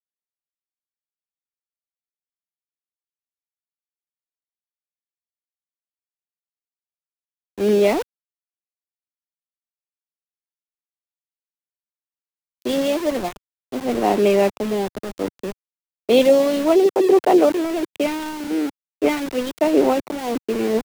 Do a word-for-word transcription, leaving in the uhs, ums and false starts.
¿Ya? Sí, es verdad, es verdad, le da como otro toque. Pero igual encuentro calor, no me quedan, quedan ricas, igual como que me